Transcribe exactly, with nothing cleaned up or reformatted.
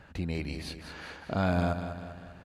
nineteen eighties. Uh,